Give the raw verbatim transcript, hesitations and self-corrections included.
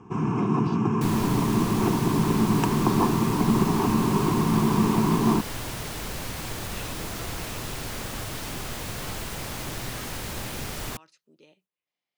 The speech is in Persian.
بوده